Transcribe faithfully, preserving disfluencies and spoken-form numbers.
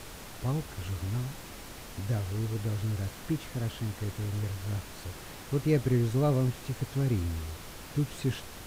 Палка, журнал. Да, вы его должны распечь хорошенько, этого мерзавца. Вот я привезла вам стихотворение. Тут все